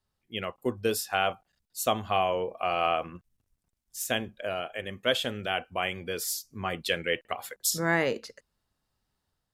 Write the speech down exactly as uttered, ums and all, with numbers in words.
you know, could this have somehow um, sent uh, an impression that buying this might generate profits? Right.